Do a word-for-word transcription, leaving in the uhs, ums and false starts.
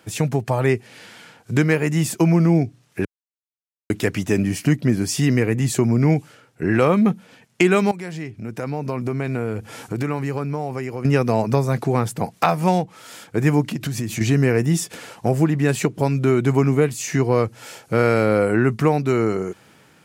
Pour parler de Meredith Omounou, le capitaine du S L U C, mais aussi Meredith Omounou, l'homme, et l'homme engagé, notamment dans le domaine de l'environnement. On va y revenir dans, dans un court instant. Avant d'évoquer tous ces sujets, Meredith, on voulait bien sûr prendre de, de vos nouvelles sur euh, le plan de...